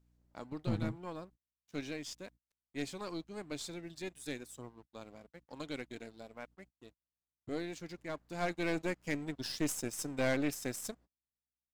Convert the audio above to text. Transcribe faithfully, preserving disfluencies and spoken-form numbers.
Yani burada Hı hı. önemli olan çocuğa işte yaşına uygun ve başarabileceği düzeyde sorumluluklar vermek, ona göre görevler vermek ki böylece çocuk yaptığı her görevde kendini güçlü hissetsin, değerli hissetsin.